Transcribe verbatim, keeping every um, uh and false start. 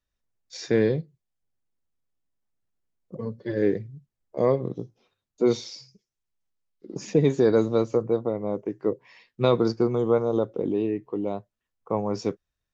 Sí, ok. Oh, entonces, sí, sí, eras bastante fanático. No, pero es que es muy buena la película, como ese